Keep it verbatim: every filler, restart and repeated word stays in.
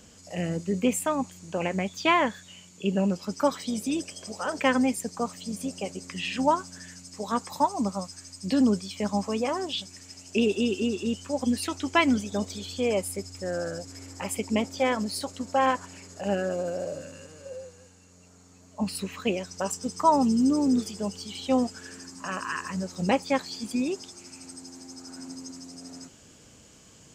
euh, de descente dans la matière et dans notre corps physique, pour incarner ce corps physique avec joie, pour apprendre de nos différents voyages et, et, et pour ne surtout pas nous identifier à cette, euh, à cette matière, ne surtout pas euh, en souffrir. Parce que quand nous nous identifions à, à notre matière physique,